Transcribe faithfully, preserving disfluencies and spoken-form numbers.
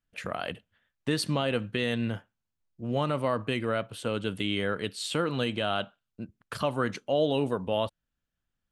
tried. This might have been one of our bigger episodes of the year. It's certainly got coverage all over Boston.